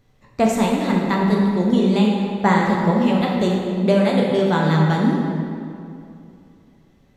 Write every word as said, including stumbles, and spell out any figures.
Đặc sản hành tam tinh của Nghi Lan và thịt cổ heo đắt tiền đều đã được đưa vào làm bánh.